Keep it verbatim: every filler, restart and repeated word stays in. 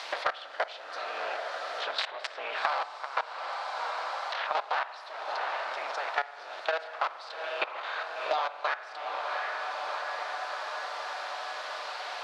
first impressions and just let's see how how it lasts through the time and things like that. It does promise to be long lasting.